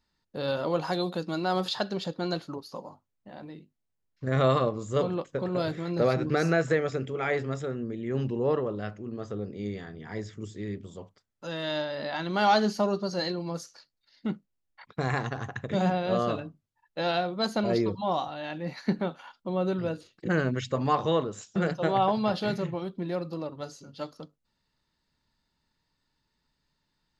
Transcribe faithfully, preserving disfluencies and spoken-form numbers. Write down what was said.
آه، اول حاجه ممكن اتمناها، ما فيش حد مش هيتمنى الفلوس طبعا يعني. اه كله بالظبط. كله هيتمنى طب هتتمنى الفلوس. ازاي؟ مثلا تقول عايز مثلا مليون دولار، ولا هتقول مثلا ايه يعني؟ عايز فلوس ايه بالظبط؟ آه، يعني ما يعادل ثروه مثلا ايلون ماسك. مثلا. اه. آه، بس انا مش ايوه. طماع يعني. هم دول بس. مش طماع خالص. طماع هم شويه أربعمائة مليار دولار بس مش اكتر.